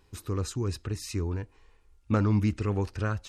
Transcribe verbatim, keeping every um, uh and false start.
la sua espressione, ma non vi trovò traccia